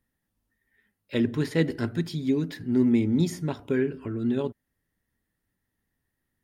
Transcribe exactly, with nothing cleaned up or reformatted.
Elle possède un petit yacht nommé Miss Marple en l'honneur.